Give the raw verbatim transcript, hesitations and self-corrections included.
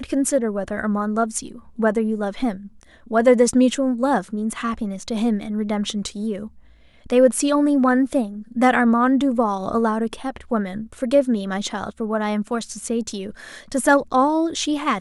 Consider whether Armand loves you, whether you love him, whether this mutual love means happiness to him and redemption to you. They would see only one thing, that Armand Duval allowed a kept woman, forgive me, my child, for what I am forced to say to you, to sell all she had